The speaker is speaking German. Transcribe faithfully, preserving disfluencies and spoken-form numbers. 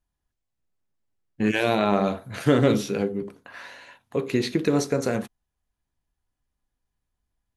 Ja, sehr gut. Okay, ich gebe dir was ganz Einfaches.